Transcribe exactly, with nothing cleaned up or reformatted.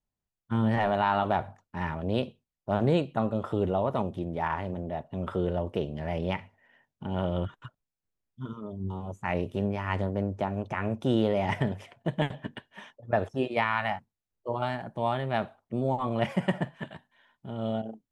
เออใช่เวลาเราแบบอ่าวันนี้ตอนนี้ตอนกลางคืนเราก็ต้องกินยาให้มันแบบกลางคืนเราเก่งอะไรเงี้ยเออเออใส่กินยาจนเป็นจังจังกีเลยอะแบบขี้ยาเนี่ยตัวตัวนี่แบบม่วงเลยเออ